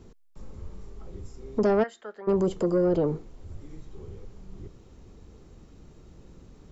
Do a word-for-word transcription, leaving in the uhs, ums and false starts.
давай что то нибудь поговорим